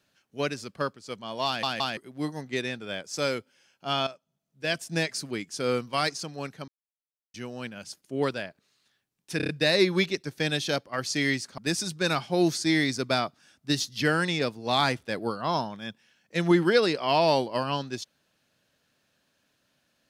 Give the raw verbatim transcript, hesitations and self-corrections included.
what is the purpose of my life? We're going to get into that. So uh, that's next week. So invite someone, come join us for that. Today, we get to finish up our series. This has been a whole series about this journey of life that we're on. And, and we really all are on this